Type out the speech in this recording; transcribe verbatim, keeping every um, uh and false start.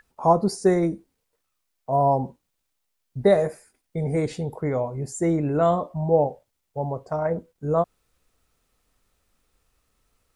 how to say um, death in Haitian Creole. You say la mort. One more time. La